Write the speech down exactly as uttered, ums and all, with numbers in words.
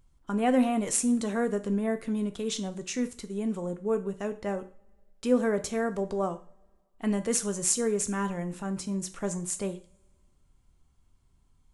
On the other hand, it seemed to her that the mere communication of the truth to the invalid would, without doubt, deal her a terrible blow, and that this was a serious matter in Fantine's present state.